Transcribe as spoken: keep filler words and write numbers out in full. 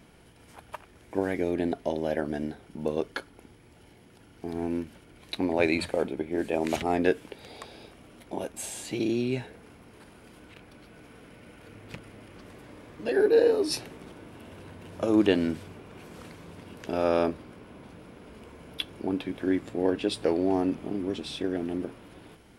Greg Oden Letterman book. Um, I'm going to lay these cards over here down behind it. Let's see. There it is. Oden. Uh, one, two, three, four. Just the one. Oh, where's the serial number?